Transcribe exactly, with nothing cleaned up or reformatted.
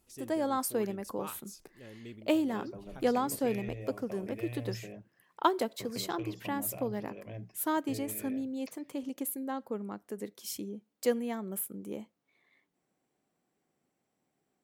da yalan söylemek olsun. Eylem, yalan söylemek bakıldığında kötüdür. Ancak çalışan bir prensip olarak sadece samimiyetin tehlikesinden korumaktadır kişiyi, canı yanmasın diye.